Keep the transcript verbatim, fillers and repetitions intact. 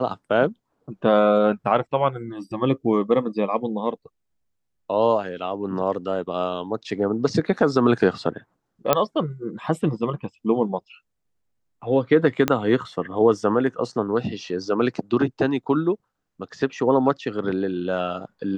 العب، فاهم. انت انت عارف طبعا ان الزمالك وبيراميدز هيلعبوا النهارده. اه هيلعبوا النهارده، هيبقى ماتش جامد، بس كده كده الزمالك هيخسر يعني. انا اصلا حاسس ان الزمالك هيسيب لهم الماتش. هو كده كده هيخسر، هو الزمالك اصلا وحش، الزمالك الدور التاني كله ما كسبش ولا ماتش غير اللي,